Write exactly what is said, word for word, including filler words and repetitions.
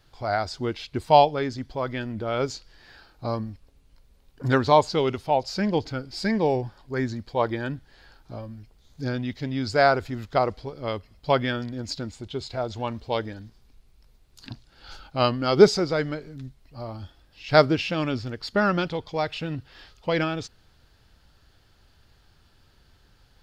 class, which default lazy plugin does. Um, there's also a default single, single lazy plugin, um, and you can use that if you've got a, pl a plugin instance that just has one plugin. Um, now this, as I uh, have this shown as an experimental collection, quite honestly,